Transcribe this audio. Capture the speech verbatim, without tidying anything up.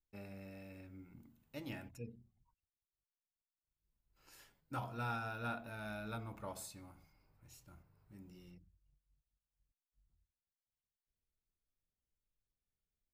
Ehm, E, niente. No, la- la- eh, l'anno prossimo, questa. Quindi